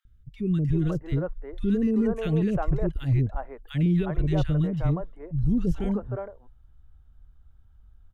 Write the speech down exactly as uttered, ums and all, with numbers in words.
की मधील रस्ते तुलनेने चांगल्या स्थितीत आहेत आणि या प्रदेशामध्ये भूघसरण